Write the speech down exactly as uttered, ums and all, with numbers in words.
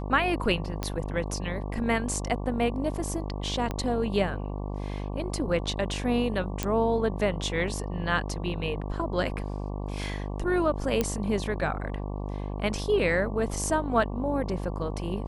My acquaintance with Ritzner commenced at the magnificent Chateau Young, into which a train of droll adventures, not to be made public, threw a place in his regard, and here, with somewhat more difficulty,